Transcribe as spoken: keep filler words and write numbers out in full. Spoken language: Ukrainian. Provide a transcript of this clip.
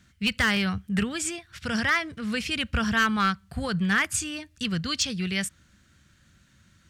Вітаю, друзі! В програмі в ефірі програма «Код нації» і ведуча Юлія.